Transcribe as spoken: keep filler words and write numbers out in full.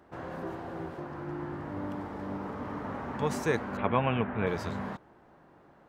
버스에 가방을 놓고 내려서